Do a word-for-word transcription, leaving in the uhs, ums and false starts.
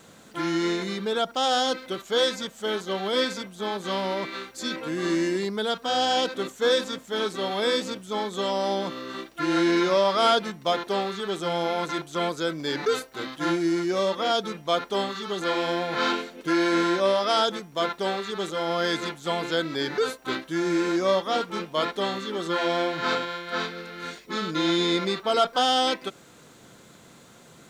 Tu y mets la pâte, fais-y, faisons, et zip-zonzon. Si tu y mets la pâte, fais-y, faisons, et zip-zonzon. Tu auras du bâton, zip-zon, zip-zonzen et buste. Tu auras du bâton, zip-zon. Tu auras du bâton, zip-zon, et zip-zonzen et buste. Tu auras du bâton, zip-zon. Il n'y mit pas la pâte.